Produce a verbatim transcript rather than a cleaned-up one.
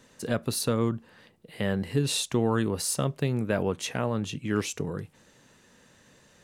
episode, and his story was something that will challenge your story.